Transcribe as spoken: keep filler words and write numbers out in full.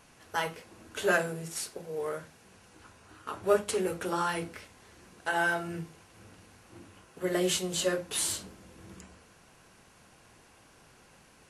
like clothes or what to look like, um, relationships,